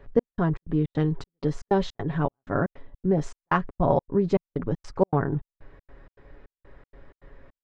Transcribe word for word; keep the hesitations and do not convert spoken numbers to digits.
This contribution to the discussion, however, Miss Stackpole rejected with scorn.